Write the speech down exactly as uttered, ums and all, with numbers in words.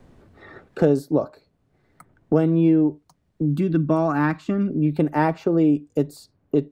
Because, look, when you do the ball action, you can actually, it's, it